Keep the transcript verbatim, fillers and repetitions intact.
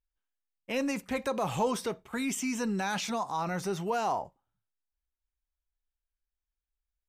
And they've picked up a host of preseason national honors as well.